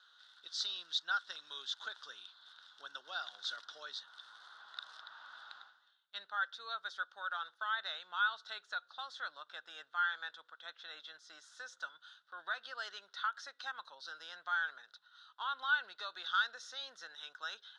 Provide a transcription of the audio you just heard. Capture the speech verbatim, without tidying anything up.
It seems nothing moves quickly when the wells are poisoned. In part two of his report on Friday, Miles takes a closer look at the Environmental Protection Agency's system for regulating toxic chemicals in the environment. Online, we go behind the scenes in Hinckley